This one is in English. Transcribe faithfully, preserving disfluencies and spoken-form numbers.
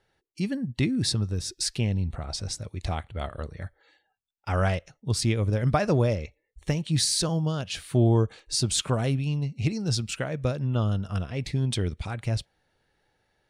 even do some of this scanning process that we talked about earlier. All right, we'll see you over there. And by the way, thank you so much for subscribing, hitting the subscribe button on, on iTunes or the podcast.